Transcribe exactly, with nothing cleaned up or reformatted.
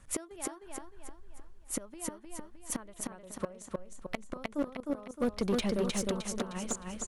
Sylvia, Sylvia, Sylvia, Sylvia, sounded her mother's voice, voice, and both the little girls looked at each other with eyes.